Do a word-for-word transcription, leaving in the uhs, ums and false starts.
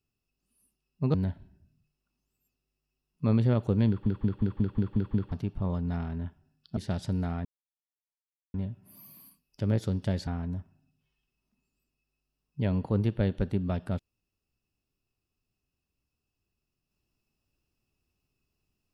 มันก็นะมันไม่ใช่ว่าคนไม่มีนึกนึกนึกนึกนึกนึกนึกที่ภาวนานะศาสนาเนี่ยจะไม่สนใจศาสนานะอย่างคนที่ไปปฏิบัติกับ